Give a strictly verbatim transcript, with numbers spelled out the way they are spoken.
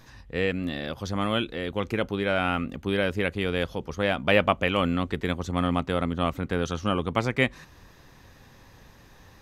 Eh, José Manuel, eh, cualquiera pudiera pudiera decir aquello de, jo, pues vaya, vaya papelón, ¿no?, que tiene José Manuel Mateo ahora mismo al frente de Osasuna. Lo que pasa es que